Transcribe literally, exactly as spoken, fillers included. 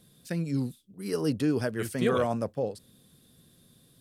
thing you really do have your you finger on the pulse.